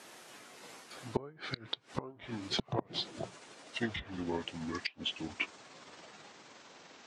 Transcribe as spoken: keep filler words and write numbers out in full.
The boy felt a pang in his heart, thinking about the merchant's daughter.